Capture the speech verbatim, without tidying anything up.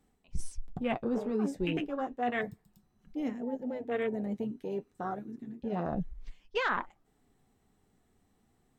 Nice. Yeah, it was really sweet. I think it went better. Yeah, it, was, it went better than I think Gabe thought it was going to go. Yeah. Yeah.